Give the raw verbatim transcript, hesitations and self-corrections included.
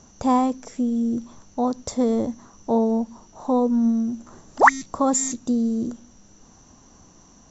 Turkey, otter, or home custody.